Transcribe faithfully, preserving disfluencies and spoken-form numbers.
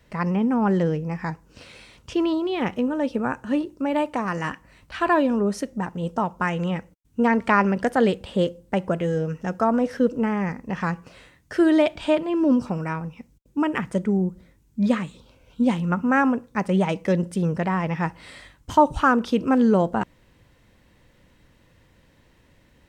กันแน่นอนเลยนะคะทีนี้เนี่ยเอ็มก็เลยคิดว่าเฮ้ยไม่ได้การละถ้าเรายังรู้สึกแบบนี้ต่อไปเนี่ยงานการมันก็จะเละเทะไปกว่าเดิมแล้วก็ไม่คืบหน้านะคะคือเละเทะในมุมของเราเนี่ยมันอาจจะดูใหญ่ใหญ่มากๆมันอาจจะใหญ่เกินจริงก็ได้นะคะพอความคิดมันลบอะ